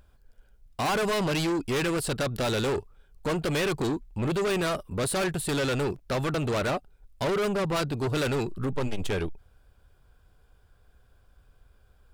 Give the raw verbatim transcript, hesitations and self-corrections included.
ఆరవ మరియు ఏడవ శతాబ్దాలలో కొంతమేరకు మృదువైన బసాల్టు శిలలను తవ్వడం ద్వారా ఔరంగాబాద్ గుహలను రూపొందించారు.